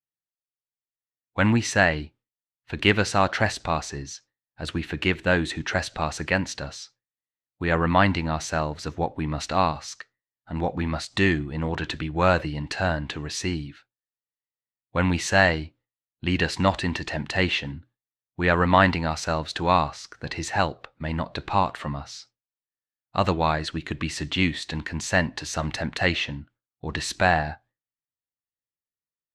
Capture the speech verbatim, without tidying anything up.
When we say, "Forgive us our trespasses, as we forgive those who trespass against us," we are reminding ourselves of what we must ask and what we must do in order to be worthy in turn to receive. When we say, "Lead us not into temptation," we are reminding ourselves to ask that His help may not depart from us. Otherwise we could be seduced and consent to some temptation or despair.